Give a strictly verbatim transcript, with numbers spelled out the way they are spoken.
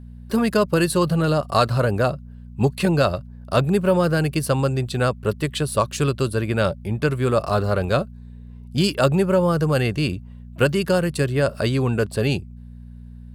ప్రాథమిక పరిశోధనల ఆధారంగా, ముఖ్యంగా అగ్నిప్రమాదానికి సంబంధించిన ప్రత్యక్ష సాక్షులతో జరిగిన ఇంటర్వ్యూల ఆధారంగా, ఈ అగ్నిప్రమాదం అనేది ప్రతీకార చర్య అయి ఉండవచ్చని